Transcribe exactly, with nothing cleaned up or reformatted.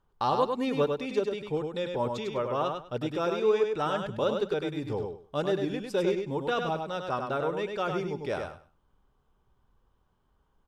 આવકની વધતી જતી ખોટને પહોંચી વળવા અધિકારીઓએ પ્લાન્ટ બંધ કરી દીધો અને દિલીપ સહિત મોટાભાગના કામદારોને કાઢી મૂક્યા.